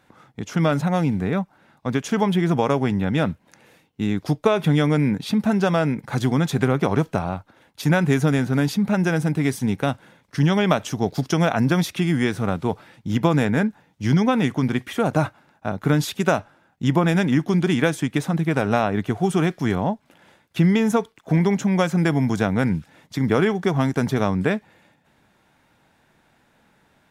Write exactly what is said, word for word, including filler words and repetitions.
출마한 상황인데요. 어제 출범식에서 뭐라고 했냐면 이 국가 경영은 심판자만 가지고는 제대로 하기 어렵다. 지난 대선에서는 심판자를 선택했으니까 균형을 맞추고 국정을 안정시키기 위해서라도 이번에는 유능한 일꾼들이 필요하다. 아, 그런 시기다. 이번에는 일꾼들이 일할 수 있게 선택해달라. 이렇게 호소를 했고요. 김민석 공동총괄 선대본부장은 지금 열일곱 개 광역단체 가운데